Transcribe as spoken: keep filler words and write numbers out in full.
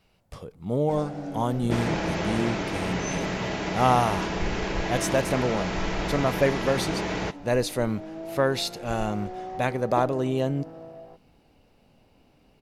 put more on you than you can. Ah, that's that's number one. It's one of my favorite verses. That is from First, um, back of the Bible, Ian.